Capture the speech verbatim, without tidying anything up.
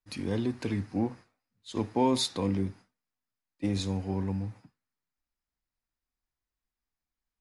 Duels tribaux s'opposent dans le désenrôlement.